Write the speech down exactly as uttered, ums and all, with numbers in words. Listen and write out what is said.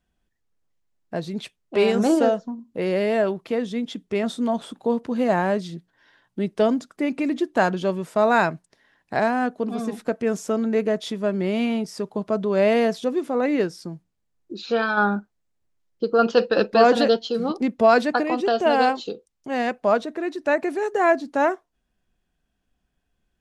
A gente É pensa, mesmo? é, o que a gente pensa, o nosso corpo reage. No entanto, que tem aquele ditado, já ouviu falar? Ah, quando você Hum, fica pensando negativamente, seu corpo adoece. Já ouviu falar isso? já. Que quando você pe- pensa Pode, negativo, e pode acontece acreditar. negativo. É, pode acreditar que é verdade, tá?